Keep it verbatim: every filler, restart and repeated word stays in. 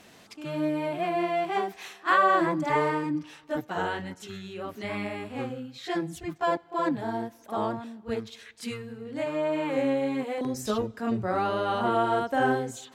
give, and end the vanity of nations. We've but one earth on which to live. So come, brothers,